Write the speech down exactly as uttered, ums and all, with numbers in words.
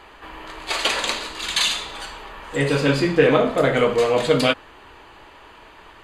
Este es el sistema para que lo puedan observar.